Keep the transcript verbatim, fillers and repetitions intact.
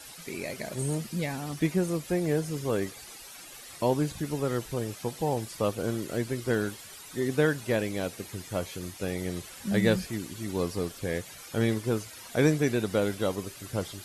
be, I guess. Mm-hmm. Yeah. Because the thing is, is like, all these people that are playing football and stuff, and I think they're they're getting at the concussion thing, and mm-hmm. I guess he, he was okay. I mean, because I think they did a better job with the concussion